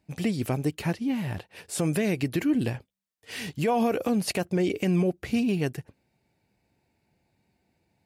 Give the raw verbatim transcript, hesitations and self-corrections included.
blivande karriär som vägdrulle. Jag har önskat mig en moped.